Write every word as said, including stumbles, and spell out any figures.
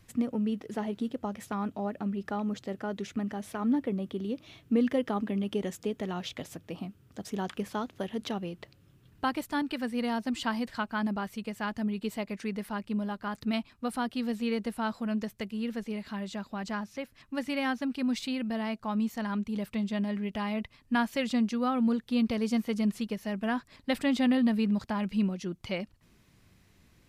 ने उम्मीद जाहिर की कि पाकिस्तान और अमेरिका मुश्तरका दुश्मन का सामना करने के लिए मिलकर काम करने के रास्ते तलाश कर सकते हैं। तफसीलात के साथ फरहद जावेद। पाकिस्तान के वज़ीर आज़म शाहिद खाकान अब्बासी के साथ अमरीकी सेक्रेटरी दिफा की मुलाकात में वफाकी वज़ीर दिफा खुर्रम दस्तगीर, वज़ीर ख़ारिजा ख्वाजा आसिफ, वज़ीर आज़म के मुशीर बराए कौमी सलामती lieutenant general retired Nasir Janjua और मुल्क की इंटेलिजेंस एजेंसी के सरबराह लेफ्टिनेंट जनरल नवीद मुख्तार भी मौजूद थे।